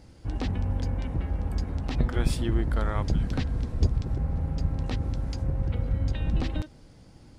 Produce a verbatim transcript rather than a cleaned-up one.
Красивый кораблик.